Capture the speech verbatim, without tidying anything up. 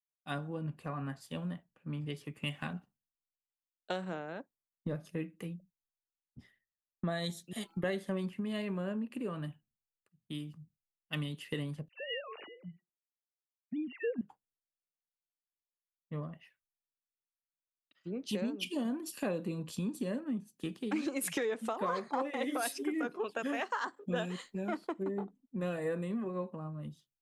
Ah, o ano que ela nasceu, né? Pra mim ver se eu tinha errado. Aham. E eu acertei. Mas, é, basicamente, minha irmã me criou, né? E a minha diferença, eu acho. vinte De vinte anos? anos, cara, eu tenho quinze anos. Que que é isso? Isso que eu ia falar. Calcula Eu acho que essa conta tá errada. Não, eu nem vou calcular mais.